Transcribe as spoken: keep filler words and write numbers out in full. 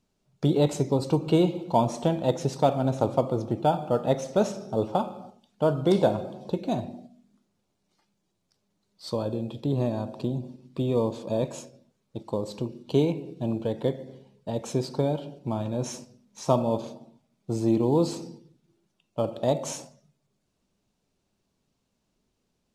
Px equals to k constant x square minus alpha plus beta dot x plus alpha dot beta, ठीक है। सो so, identity है आपकी p of x equals to k and bracket x square minus sum of zeros dot x